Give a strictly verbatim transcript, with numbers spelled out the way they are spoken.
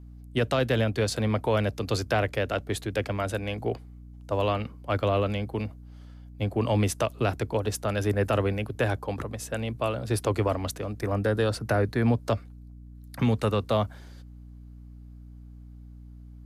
Ja taiteilijan työssä niin mä koen, että on tosi tärkeää, että pystyy tekemään sen niin kuin, tavallaan aika lailla niin kuin, niin kuin omista lähtökohdistaan ja siinä ei tarvitse niin kuin tehdä kompromisseja niin paljon. Siis toki varmasti on tilanteita, joissa täytyy, mutta, mutta tota,